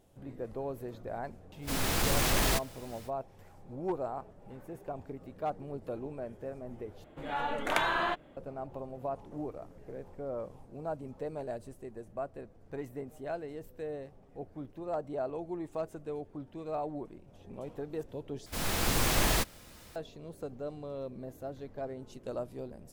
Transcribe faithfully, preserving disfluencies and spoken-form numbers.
de douăzeci de ani și am promovat ura, bineînțeles că am criticat multă lume în termeni de ce. N-am promovat ura. Cred că una din temele acestei dezbateri prezidențiale este o cultură a dialogului față de o cultură a urii. Și noi trebuie totuși și nu să dăm mesaje care incită la violență.